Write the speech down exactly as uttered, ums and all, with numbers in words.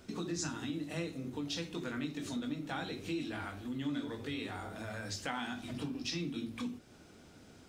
L'ecodesign è un concetto veramente fondamentale che l'Unione Europea eh, sta introducendo in tutti